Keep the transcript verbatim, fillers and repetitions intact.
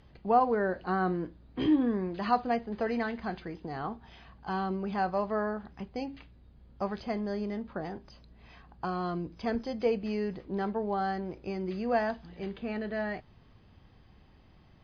Well, we're um, the House of Knights in thirty-nine countries now. Um, we have over, I think, over ten million in print. Um, Tempted debuted number one in the U S, in Canada.